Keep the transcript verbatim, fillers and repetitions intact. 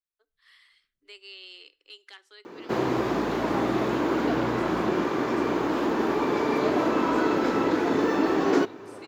de que en caso de que hubiera una